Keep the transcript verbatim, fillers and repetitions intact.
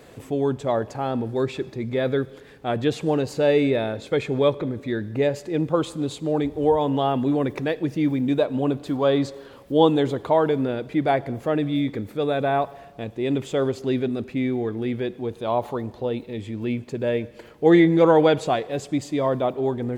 Forward to our time of worship together. I uh, just want to say a uh, special welcome if you're a guest in person this morning or online. We want to connect with you. We can do that in one of two ways. One, there's a card in the pew back in front of you. You can fill that out at the end of service, leave it in the pew, or leave it with the offering plate as you leave today. Or you can go to our website, s b c r dot org, and there's